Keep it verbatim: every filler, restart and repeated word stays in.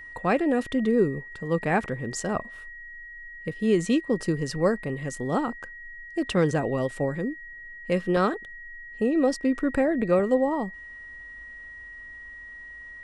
quite enough to do to look after himself. If he is equal to his work and has luck, it turns out well for him. If not, he must be prepared to go to the wall.